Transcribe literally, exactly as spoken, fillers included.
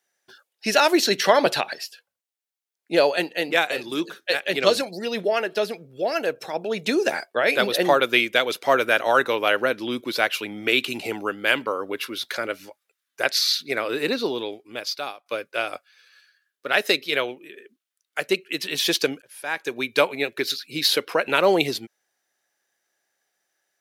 he's obviously traumatized. You know, and and yeah, and Luke and, and doesn't know, really want to doesn't want to probably do that, right? That was and, part and, of the that was part of that article that I read. Luke was actually making him remember, which was kind of that's you know it is a little messed up, but uh, but I think you know I think it's it's just a fact that we don't you know because he's suppressed not only his